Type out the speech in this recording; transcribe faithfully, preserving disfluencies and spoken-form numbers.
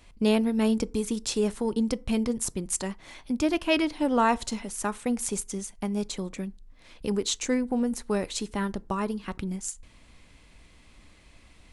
Nan remained a busy, cheerful, independent spinster and dedicated her life to her suffering sisters and their children, in which true woman's work she found abiding happiness.